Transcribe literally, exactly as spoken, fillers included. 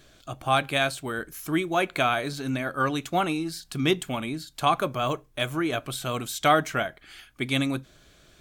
a podcast where three white guys in their early twenties to mid-twenties talk about every episode of Star Trek, beginning with